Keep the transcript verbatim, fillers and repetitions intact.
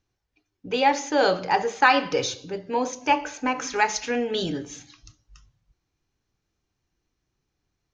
They are served as a side dish with most Tex-Mex restaurant meals.